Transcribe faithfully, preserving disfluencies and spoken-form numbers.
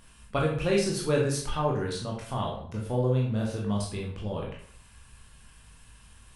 But in places where this powder is not found, the following method must be employed.